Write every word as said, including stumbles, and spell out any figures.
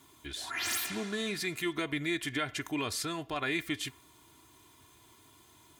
No mês em que o Gabinete de Articulação para a Efetividade